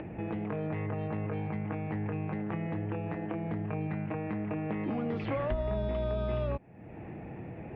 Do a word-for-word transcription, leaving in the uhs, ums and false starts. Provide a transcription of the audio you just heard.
When this road